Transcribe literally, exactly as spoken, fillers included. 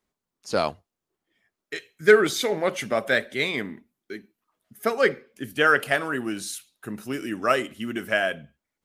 So it, there was so much about that game. It felt like if Derrick Henry was completely right, he would have had